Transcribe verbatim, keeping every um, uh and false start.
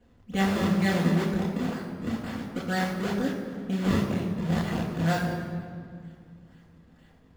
Dan jangan lupa setelah putus ini saya berharap